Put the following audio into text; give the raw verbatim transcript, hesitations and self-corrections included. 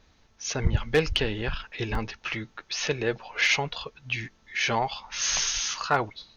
Samir Belkhaïr est l'un des plus célèbres chantres du genre sahraoui.